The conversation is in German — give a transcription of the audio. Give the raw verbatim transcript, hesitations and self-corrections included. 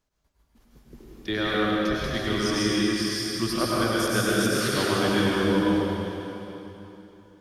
Der tüchtige See ist flussabwärts der letzte Stausees der Welt.